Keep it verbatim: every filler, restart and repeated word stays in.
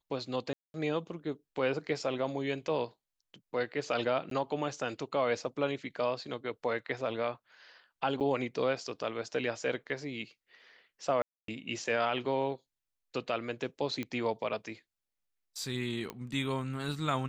Pues no tengas miedo porque puede que salga muy bien todo. Puede que salga no como está en tu cabeza planificado, sino que puede que salga algo bonito de esto. Tal vez te le acerques y, ¿sabes? Y, y sea algo totalmente positivo para ti. Sí, digo, no es la